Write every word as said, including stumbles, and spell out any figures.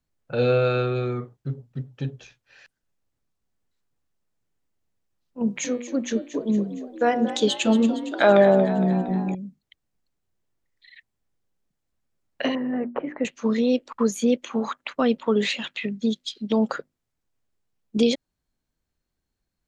Euh, Du coup, du coup, une bonne question. Euh, euh, qu'est-ce que je pourrais poser pour toi et pour le cher public? Donc, déjà,